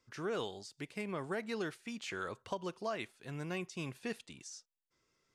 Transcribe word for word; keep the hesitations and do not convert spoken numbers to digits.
Drills became a regular feature of public life in the nineteen fifties.